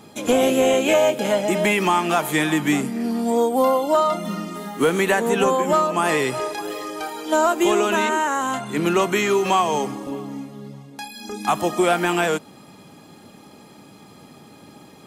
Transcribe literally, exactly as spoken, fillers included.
Yeah, yeah, yeah, yeah. Ibi manga vient libi. Oh, oh, oh. We mi dati lobby you ma eh. Lobby you ma. Imi lobby you ma oh. Apoku ya mianga yo.